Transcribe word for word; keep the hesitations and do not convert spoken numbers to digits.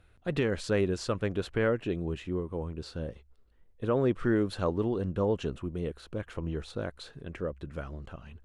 I dare say it is something disparaging which you are going to say. It only proves how little indulgence we may expect from your sex, interrupted Valentine.